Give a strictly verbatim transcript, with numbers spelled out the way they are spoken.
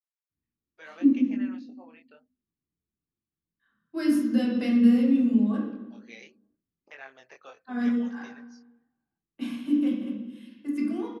Pero a ver, ¿qué género es tu favorito? Pues depende de mi humor. Okey. Generalmente, ¿co A con qué ver, mood ah, tienes? estoy como